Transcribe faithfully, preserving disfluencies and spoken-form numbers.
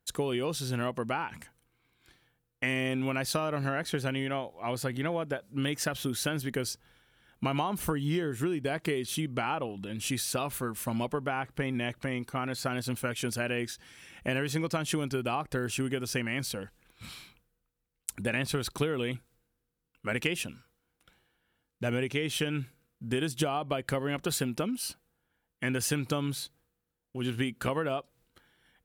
scoliosis in her upper back. And when I saw it on her x-rays, I knew, you know, I was like, you know what, that makes absolute sense, because my mom for years, really decades, she battled and she suffered from upper back pain, neck pain, chronic sinus infections, headaches. And every single time she went to the doctor, she would get the same answer. That answer is clearly medication. That medication did its job by covering up the symptoms, and the symptoms would just be covered up.